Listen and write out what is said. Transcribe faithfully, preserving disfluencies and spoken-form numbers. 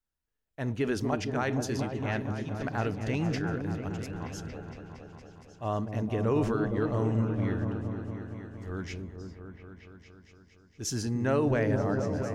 and give as much guidance as you can and keep them out of danger as much as possible. Um, and get over your own weird versions. This is in no way an argument